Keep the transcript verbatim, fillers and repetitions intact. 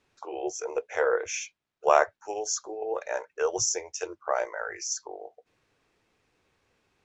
schools in the parish: Blackpool School and Ilsington Primary School.